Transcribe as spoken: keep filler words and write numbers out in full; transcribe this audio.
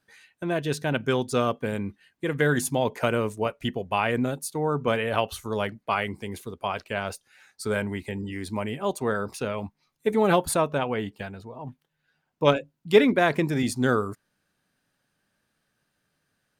And that just kind of builds up, and get a very small cut of what people buy in that store, but it helps for like buying things for the podcast. So then we can use money elsewhere. So if you want to help us out that way, you can as well. But getting back into these nerves,